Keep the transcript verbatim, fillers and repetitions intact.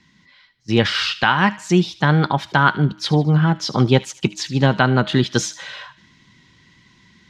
sehr stark sich dann auf Daten bezogen hat. Und jetzt gibt's wieder dann natürlich das